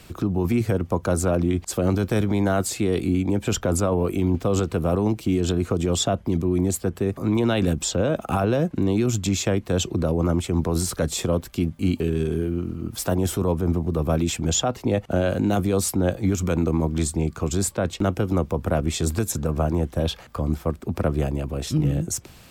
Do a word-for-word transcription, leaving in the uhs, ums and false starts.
klubu Wicher pokazali swoją determinację i nie przeszkadzało im to, że te warunki, jeżeli chodzi o szatnie, były niestety nie najlepsze, ale już dzisiaj też udało nam się pozyskać środki i w stanie surowym wybudowaliśmy szatnię. Na wiosnę już będą mogli z niej korzystać. Na pewno poprawi się zdecydowanie też komfort uprawiania właśnie mm.